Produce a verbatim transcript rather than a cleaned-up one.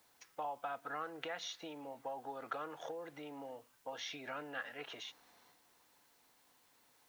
با ببران گشتیم و با گرگان خوردیم و با شیران نعره کشیدیم.